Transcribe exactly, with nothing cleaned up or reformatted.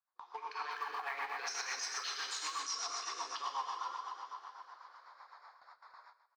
Unterhaltung ein, das heißt, unterstützen uns ab hier und Arme.